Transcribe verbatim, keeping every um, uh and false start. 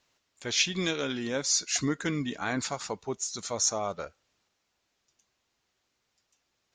Verschiedene Reliefs schmücken die einfach verputzte Fassade.